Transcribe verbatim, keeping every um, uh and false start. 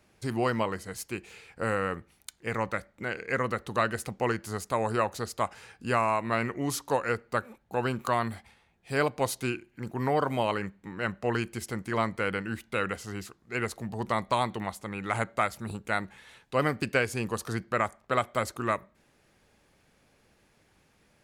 voimallisesti ö, erotettu, erotettu kaikesta poliittisesta ohjauksesta, ja mä en usko, että kovinkaan helposti niin kuin normaalin poliittisten tilanteiden yhteydessä, siis edes kun puhutaan taantumasta, niin lähettäisiin mihinkään toimenpiteisiin, koska sitten pelättäisiin kyllä